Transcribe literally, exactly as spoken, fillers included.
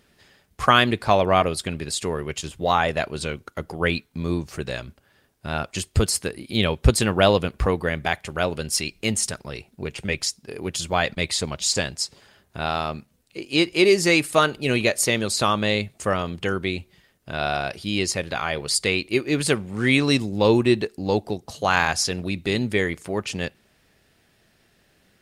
Prime to Colorado is going to be the story, which is why that was a, a great move for them. Uh, just puts the you know puts an irrelevant program back to relevancy instantly, which makes which is why it makes so much sense. Um, it it is a fun you know you got Samuel Same from Derby. Uh, he is headed to Iowa State. It, it was a really loaded local class, and we've been very fortunate